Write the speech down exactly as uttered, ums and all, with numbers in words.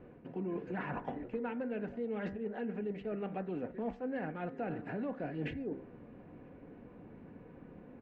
يقولوا يحرقوا كما عملنا ال اثنين وعشرين ألف اللي مشاو لامبادوزا ما وصلناهم على الطالب هذوك يمشيوا